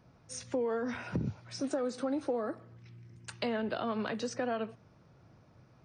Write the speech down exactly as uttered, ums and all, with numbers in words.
For since I was twenty-four, and um, I just got out of